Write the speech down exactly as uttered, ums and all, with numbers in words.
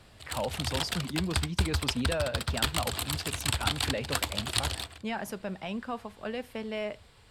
kaufen. Sonst noch irgendwas Wichtiges, was jeder Kärntner auch umsetzen kann, vielleicht auch einfach? Ja, also beim Einkauf auf alle Fälle